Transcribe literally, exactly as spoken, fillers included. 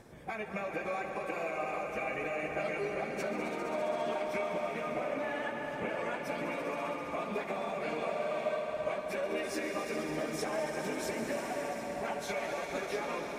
And it melted like butter. Shiny day, we'll rant and we'll roar like trouble young men. We'll rant and we'll roar on the Corridor until we see bottom and side to sink down and straight up the channel.